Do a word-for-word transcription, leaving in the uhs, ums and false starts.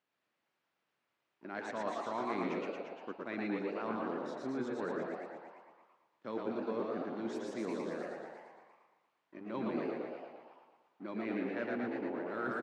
And I saw a strong angel, proclaiming with loud voice, "Who is worthy to open the book and to loose the seals thereof?" And no man, no man in heaven, nor in earth,